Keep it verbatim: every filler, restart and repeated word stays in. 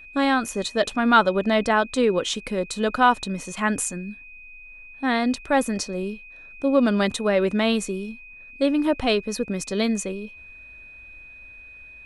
I answered that my mother would no doubt do what she could to look after Missus Hanson. And presently the woman went away with Maisie, leaving her papers with Mister Lindsay.